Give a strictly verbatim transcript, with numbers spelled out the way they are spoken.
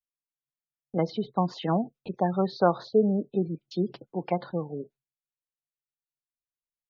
La suspension est un ressort semi-elliptique aux quatre roues.